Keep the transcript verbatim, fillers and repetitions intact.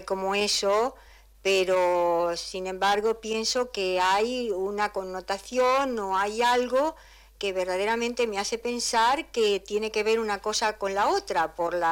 como eso, pero sin embargo pienso que hay una connotación o hay algo que verdaderamente me hace pensar que tiene que ver una cosa con la otra, por la